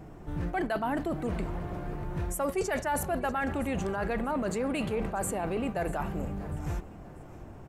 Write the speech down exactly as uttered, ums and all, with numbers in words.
પણ દબાણ તો તૂટ્યું. સૌથી ચર્ચાસ્પદ દબાણ તૂટ્યું જૂનાગઢમાં મજેવડી ગેટ પાસે આવેલી દરગાહનું.